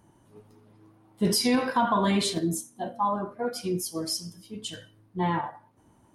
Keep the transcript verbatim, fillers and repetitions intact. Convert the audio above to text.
The two compilations that follow Protein Source of the Future, Now!